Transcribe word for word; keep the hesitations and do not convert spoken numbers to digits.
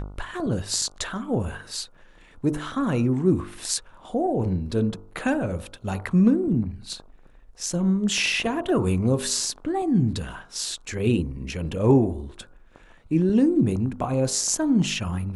palace towers, with high roofs horned and curved like moons, some shadowing of splendour strange and old, illumined by a sunshine